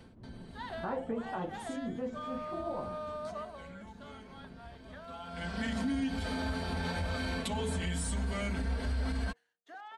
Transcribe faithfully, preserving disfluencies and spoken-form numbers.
I think I've seen this before. Das ist super.